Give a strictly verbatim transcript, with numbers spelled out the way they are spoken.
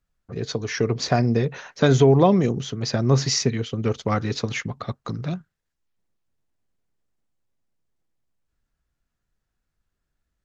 Vardiya çalışıyorum. Sen de. Sen zorlanmıyor musun? Mesela nasıl hissediyorsun dört vardiya çalışmak hakkında?